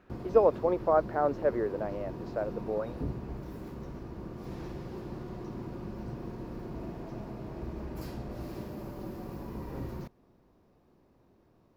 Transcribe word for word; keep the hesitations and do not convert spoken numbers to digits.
He's all twenty-five pounds heavier than I am this side of the buoy.